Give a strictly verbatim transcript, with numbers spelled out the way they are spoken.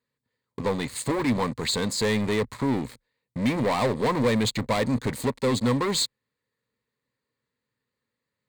with only forty-one percent saying they approve. Meanwhile, one way Mister Biden could flip those numbers